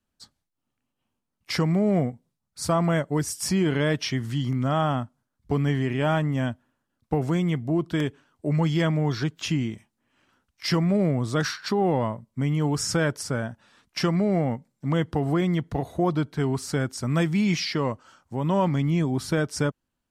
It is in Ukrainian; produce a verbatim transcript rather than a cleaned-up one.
Чому саме ось ці речі, війна, поневіряння, повинні бути у моєму житті? Чому, за що мені усе це? Чому ми повинні проходити усе це? Навіщо воно мені усе це